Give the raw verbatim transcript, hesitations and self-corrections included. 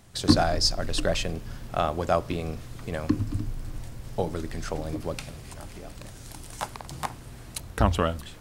exercise our discretion uh, without being, you know, overly controlling of what can and cannot be out there. Councilor Adams.